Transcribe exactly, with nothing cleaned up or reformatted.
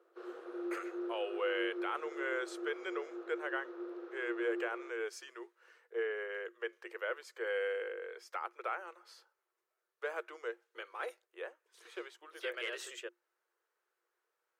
Og øh, der er nogle øh, spændende nogen den her gang, øh, vil jeg gerne øh, sige nu. Øh, men det kan være, at vi skal starte med dig, Anders. Hvad har du med? Med mig? Ja, det synes jeg, vi skulle det. Jamen, ja, det synes jeg.